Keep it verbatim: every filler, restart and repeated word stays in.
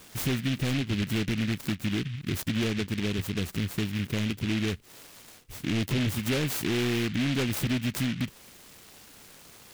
Sezgin Tanrıkulu, C H P milletvekili, eski Diyarbakır Barosu Başkanı Sezgin Tanrıkulu ile e, konuşacağız. E, Bingöl süreci için bir